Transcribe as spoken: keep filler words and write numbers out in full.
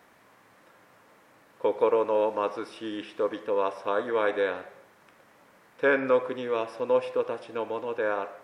心の貧しい人々は幸いである。天の国はその人たちのものである。